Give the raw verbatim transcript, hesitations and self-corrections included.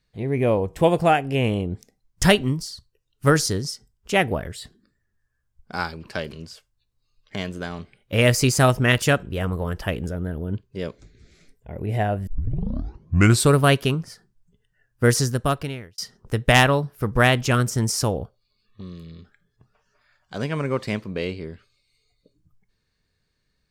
Here we go. twelve o'clock game. Titans versus Jaguars. I'm Titans. Hands down. A F C South matchup. Yeah, I'm going to go on Titans on that one. Yep. All right, we have Minnesota Vikings versus the Buccaneers. The battle for Brad Johnson's soul. Hmm. I think I'm going to go Tampa Bay here.